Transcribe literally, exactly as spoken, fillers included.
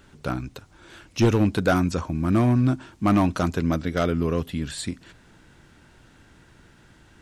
ottanta. Geronte danza con Manon, Manon canta il madrigale loro a Tirsi,